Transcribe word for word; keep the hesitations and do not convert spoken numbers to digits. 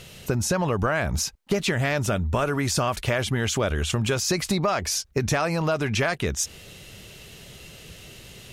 than similar brands. Get your hands on buttery soft cashmere sweaters from just sixty bucks, Italian leather jackets,